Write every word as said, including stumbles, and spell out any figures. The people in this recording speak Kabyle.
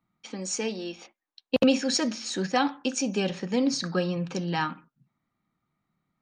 Tensa-it, imi tusa-d tsuta i tt-id-irefden seg wayen tella.